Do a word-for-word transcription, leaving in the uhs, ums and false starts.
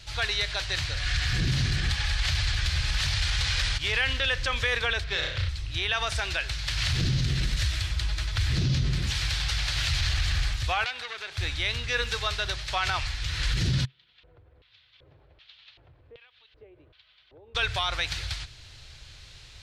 மக்கள் இயக்கத்திற்கு இரண்டு லட்சம் பேர்களுக்கு இலவசங்கள் வழங்குவதற்கு எங்கிருந்து வந்தது பணம்? சிறப்பு செய்தி உங்கள் பார்வைக்கு.